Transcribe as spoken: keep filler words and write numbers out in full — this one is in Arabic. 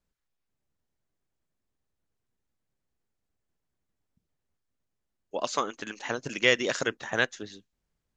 واصلا انت الامتحانات اللي جايه دي اخر امتحانات في